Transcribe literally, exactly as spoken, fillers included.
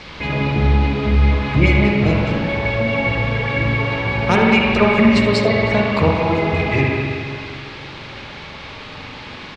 Nie ma. All'improvviso senza accorgere